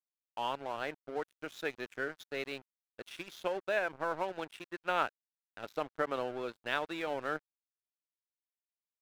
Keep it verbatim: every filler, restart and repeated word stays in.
online, forged her signature, stating that she sold them her home when she did not. Now, some criminal who is now the owner